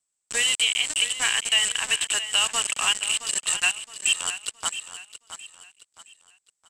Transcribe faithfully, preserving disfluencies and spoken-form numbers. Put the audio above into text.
Würde dir endlich mal an deinen Arbeitsplatz sauber und ordentlich zu hinterlassen.